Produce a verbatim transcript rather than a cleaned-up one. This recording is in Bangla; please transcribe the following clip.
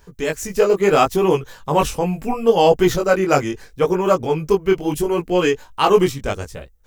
ট্যাক্সি চালকের আচরণ আমার সম্পূর্ণ অপেশাদারী লাগে যখন ওরা গন্তব্যে পৌঁছনোর পরে আরও বেশি টাকা চায়।